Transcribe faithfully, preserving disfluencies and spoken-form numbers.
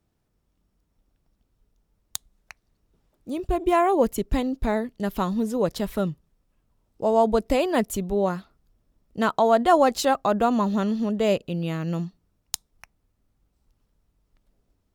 Nyimpa biara wɔte pɛn par na fahodzi wɔ kyɛfa mu. Wɔwɔ botae na tiboa, na ɔwɔ dɛ wɔkyerɛ ɔdɔ ma hɔn ho dɛ enuanom.